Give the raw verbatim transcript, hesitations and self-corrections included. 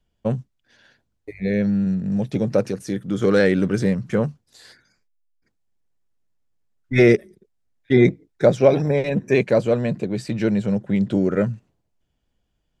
no? E, mm, molti contatti al Cirque du Soleil, per esempio, e, e casualmente, casualmente questi giorni sono qui in tour.